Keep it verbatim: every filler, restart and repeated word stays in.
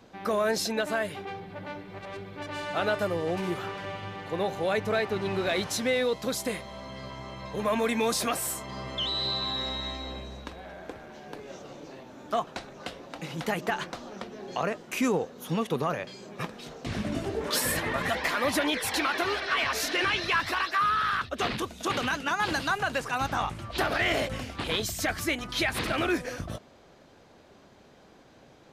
ご安心なさい。あなたの恩義はこのホワイトライトニングが一命を賭してお守り申します。あ、いたいた。あれ、キヨ、その人誰？貴様が彼女につきまとう怪しげな輩か！ちょ、ちょ、ちょっとな、な、な、なんなんですかあなたは。黙れ！変質者不正に気安く名乗る